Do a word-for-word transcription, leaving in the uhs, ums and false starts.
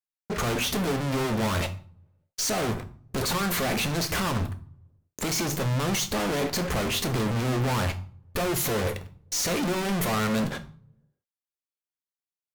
approach to moving your why. So, the time for action has come. This is the most direct approach to building your why. Go for it. Set your environment